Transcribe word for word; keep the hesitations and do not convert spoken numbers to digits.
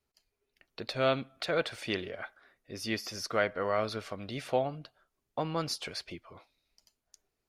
The term teratophilia is used to describe arousal from deformed or monstrous people.